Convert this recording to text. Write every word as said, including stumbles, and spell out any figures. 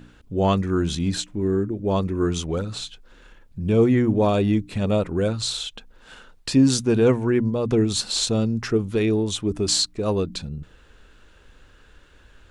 Wanderers eastward, wanderers west, know you why you cannot rest? 'Tis that every mother's son travails with a skeleton.